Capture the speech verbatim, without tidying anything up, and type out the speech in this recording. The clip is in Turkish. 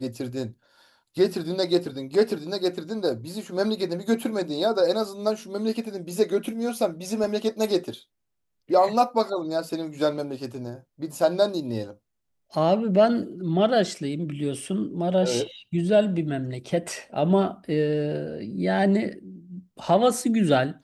Getirdin. Getirdin de getirdin. Getirdin de getirdin de bizi şu memlekete bir götürmedin ya da en azından şu memleketini bize götürmüyorsan bizi memleketine getir. Bir anlat bakalım ya senin güzel memleketini. Bir senden dinleyelim. Abi ben Maraşlıyım biliyorsun. Maraş Evet. güzel bir memleket ama e, yani havası güzel.